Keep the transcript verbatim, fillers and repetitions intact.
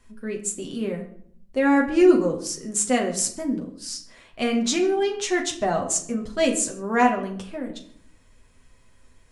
greets the ear. There are bugles instead of spindles, and jingling church bells in place of rattling carriages.